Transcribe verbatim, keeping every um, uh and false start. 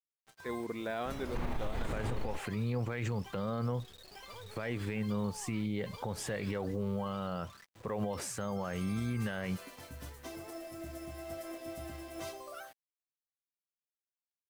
Se burlaban de los que estaban al Faz um cofrinho, vai juntando, vai vendo se consegue alguma promoção aí na